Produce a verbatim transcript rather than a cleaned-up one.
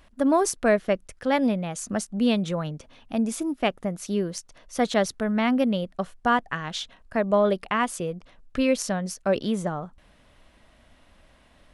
The most perfect cleanliness must be enjoined, and disinfectants used, such as permanganate of potash, carbolic acid, Pearson's, or Izal.